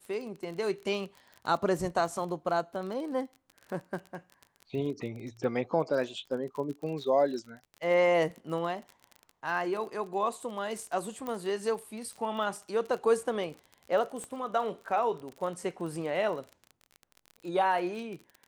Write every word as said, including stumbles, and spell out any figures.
buffet, entendeu? E tem a apresentação do prato também, né? Sim, tem. Isso também conta, né? A gente também come com os olhos, né? É, não é? Ah, eu, eu gosto mais. As últimas vezes eu fiz com a massa. E outra coisa também, ela costuma dar um caldo quando você cozinha ela. E aí